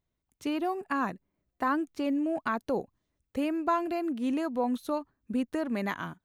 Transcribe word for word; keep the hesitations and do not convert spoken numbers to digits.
ᱪᱮᱨᱳᱝ ᱟᱨ ᱛᱟᱝᱪᱮᱱᱢᱩ ᱟᱛᱳ ᱛᱷᱮᱢᱵᱟᱝ ᱨᱮᱱ ᱜᱤᱞᱟ ᱵᱚᱝᱥᱚ ᱵᱷᱤᱛᱟᱹᱨ ᱢᱮᱱᱟᱜᱼᱟ ᱾